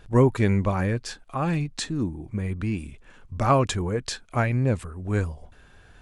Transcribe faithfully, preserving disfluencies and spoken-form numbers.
Broken by it, I too may be. Bow to it, I never will.